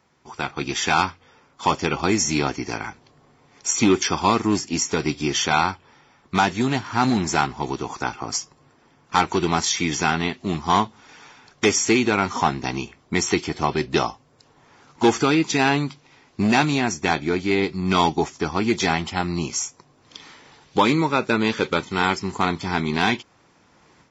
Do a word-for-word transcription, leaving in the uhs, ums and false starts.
دخترهای شهر خاطرهای زیادی دارند. سی و چهار روز ایستادگی شهر مدیون همون زنها و دخترهاست. هر کدوم از شیرزن اونها قصه‌ای دارن خواندنی، مثل کتاب دا. گفته‌های جنگ نمی از دریای ناگفته‌های جنگ هم نیست. با این مقدمه خدمتتون عرض می‌کنم که همینک